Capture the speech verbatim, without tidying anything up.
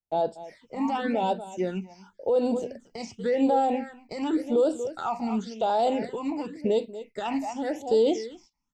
in Dalmatien. Und ich bin dann in einem Fluss auf einem Stein umgeknickt, ganz heftig.